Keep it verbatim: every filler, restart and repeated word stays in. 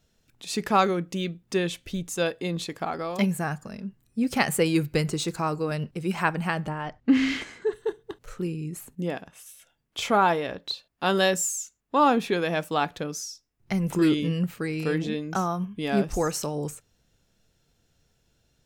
Chicago deep dish pizza in Chicago. Exactly. You can't say you've been to Chicago and if you haven't had that, please. Yes. Try it. Unless, well, I'm sure they have lactose and gluten-free versions. Um, yes. You poor souls.